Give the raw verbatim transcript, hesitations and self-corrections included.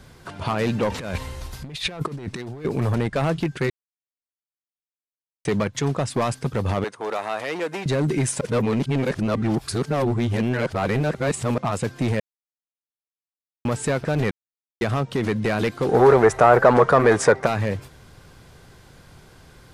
File doctor Mishra को देते हुए उन्होंने कहा कि ट्रेन से बच्चों का स्वास्थ्य प्रभावित हो रहा है। यदि जल्द इस हुई है सम आ सकती है समस्या का यहाँ के विद्यालय को और विस्तार का मौका मिल सकता है।